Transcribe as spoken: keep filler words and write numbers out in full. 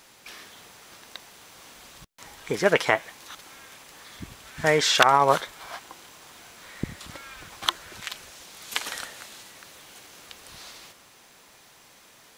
Here's the other cat. Hey Charlotte.